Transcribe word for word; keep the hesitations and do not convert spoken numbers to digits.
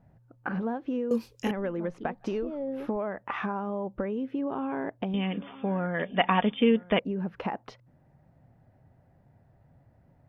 I love you, and I really respect you for how brave you are and for the attitude that you have kept.